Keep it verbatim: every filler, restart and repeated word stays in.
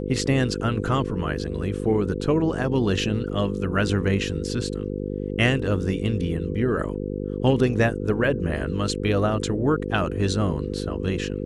He stands uncompromisingly for the total abolition of the reservation system and of the Indian Bureau, holding that the red man must be allowed to work out his own salvation.